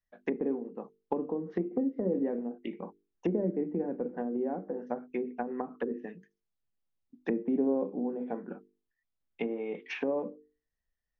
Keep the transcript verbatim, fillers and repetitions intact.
Te pregunto, por consecuencia del diagnóstico, ¿qué características de personalidad pensás que están más presentes? Te tiro un ejemplo. Eh, yo